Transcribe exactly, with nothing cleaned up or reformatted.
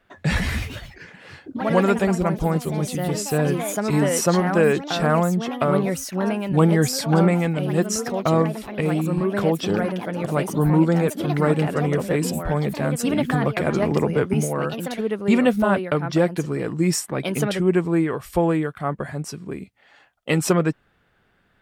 One, One of the things that I'm pulling from what you just said is some of the, some of the challenge of when you're swimming in the, when you're swimming in the midst of a culture, of like removing it from right in front of your face and pulling it down so that you can look at it a little bit more, even if not objectively, at least like intuitively or fully or comprehensively. And some of the